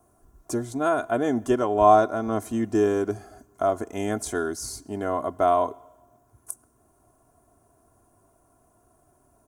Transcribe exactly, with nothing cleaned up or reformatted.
There's not, I didn't get a lot, I don't know if you did, of answers, you know, about